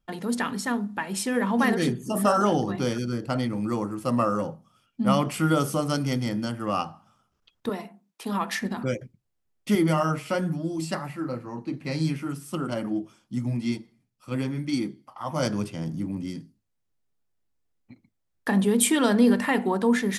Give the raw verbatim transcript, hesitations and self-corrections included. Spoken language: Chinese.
里头长得像白心儿，然后外头是对对，三瓣紫色的，肉，对。对对对，它那种肉是三瓣肉，然后嗯，吃着酸酸甜甜的，是吧？对，挺好吃的。对，这边儿山竹下市的时候最便宜是四十泰铢一公斤，合人民币八块多钱一公斤。感觉去了那个泰国都是